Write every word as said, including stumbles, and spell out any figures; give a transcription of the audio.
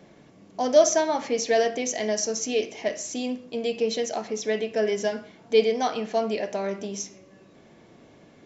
although some of his relatives and associate had seen indications of his radicalism they did not inform the authorities